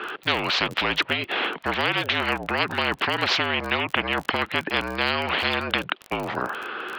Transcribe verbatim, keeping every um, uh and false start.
No, said Fledgeby, provided you have brought my promissory note in your pocket and now hand it over.